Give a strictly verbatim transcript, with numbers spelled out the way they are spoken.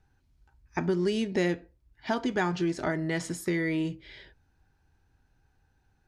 I believe that healthy boundaries are necessary